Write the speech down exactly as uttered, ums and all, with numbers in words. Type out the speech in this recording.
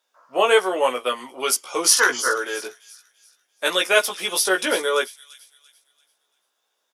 one every one of them was post-converted. Sure, sure. And, like, that's what people started doing. They're like,